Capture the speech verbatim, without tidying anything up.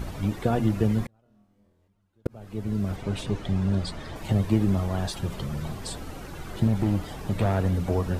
You, God, you've been the God about giving you my first fifteen minutes. Can I give you my last fifteen minutes? Can I be the God in the boardroom